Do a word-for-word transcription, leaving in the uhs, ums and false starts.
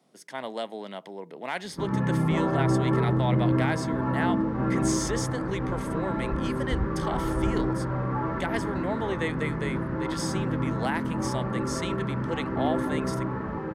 is kind of leveling up a little bit. When I just looked at the field last week and I thought about guys who are now consistently performing, even in tough fields, guys where normally they, they, they, they just seem to be lacking something, seem to be putting all things to,